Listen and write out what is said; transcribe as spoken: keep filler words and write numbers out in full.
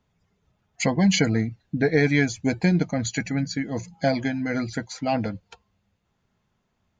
Provincially, the area is within the constituency of Elgin Middlesex London.